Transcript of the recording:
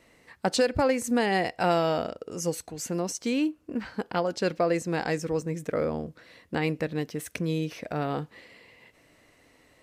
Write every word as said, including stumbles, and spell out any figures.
A čerpali sme uh, zo skúseností, ale čerpali sme aj z rôznych zdrojov na internete, z kníh. Uh,